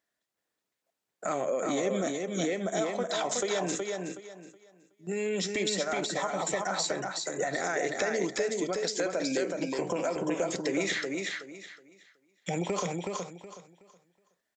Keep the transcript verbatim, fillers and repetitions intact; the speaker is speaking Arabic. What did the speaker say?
اه يا اما يا اما يا اما اخد حرفيا مش بيبسي حرفيا احسن احسن يعني اه الثاني والثالث في مركز ثلاثه اللي ممكن يكون افضل في التاريخ ممكن ياخد ممكن ياخد ممكن ياخد